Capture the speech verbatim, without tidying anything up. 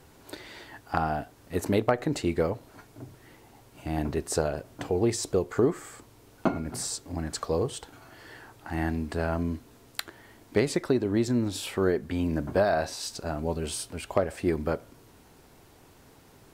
Uh, it's made by Contigo, and it's uh, totally spill-proof when it's when it's closed. And um, basically, the reasons for it being the best, uh, well, there's there's quite a few, but